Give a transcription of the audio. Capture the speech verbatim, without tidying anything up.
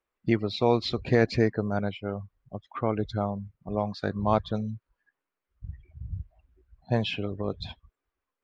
He was also caretaker manager of Crawley Town alongside Martin Hinshelwood.